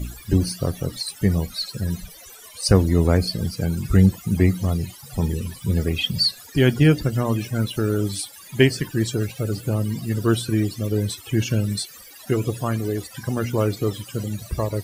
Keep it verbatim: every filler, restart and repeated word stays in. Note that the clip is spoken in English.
do startups, spin-offs, and sell your license and bring big money from your innovations. The idea of technology transfer is basic research that is done at universities and other institutions to be able to find ways to commercialize those and turn them into products.